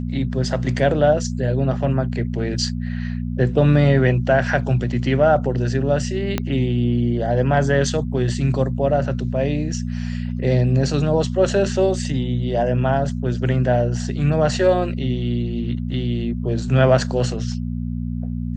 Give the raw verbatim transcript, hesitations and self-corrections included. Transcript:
y pues aplicarlas de alguna forma que pues te tome ventaja competitiva, por decirlo así, y además de eso, pues incorporas a tu país en esos nuevos procesos y además pues brindas innovación y, y pues nuevas cosas.